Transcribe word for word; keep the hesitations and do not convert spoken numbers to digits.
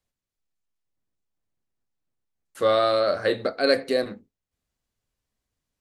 فهيتبقى لك كام؟